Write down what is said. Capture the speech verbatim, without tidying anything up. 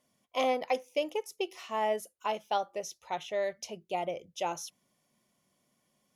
And I think it's because I felt this pressure to get it just